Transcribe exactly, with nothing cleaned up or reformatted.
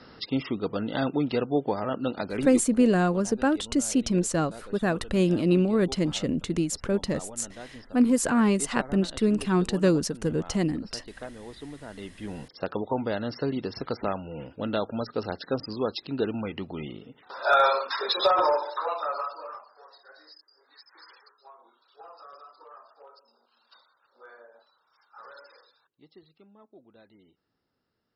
Frei Sibila was about to seat himself without paying any more attention to these protests when his eyes happened to encounter those of the lieutenant.